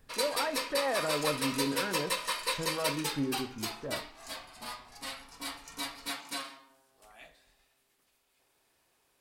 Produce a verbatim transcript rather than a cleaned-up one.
Well, I said I wasn't in earnest. Penrod retreated a few steps.